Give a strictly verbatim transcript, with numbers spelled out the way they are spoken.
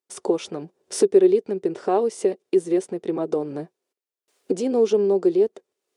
роскошном, суперэлитном пентхаусе известной примадонны. Дина уже много лет